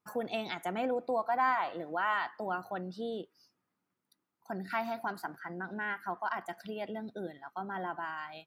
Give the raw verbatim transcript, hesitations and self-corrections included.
คุณเองอาจจะไม่รู้ตัวก็ได้หรือว่าตัวคนที่คนไข้ให้ความสำคัญมากๆเขาก็อาจจะเครียดเรื่องอื่นแล้วก็มาระบาย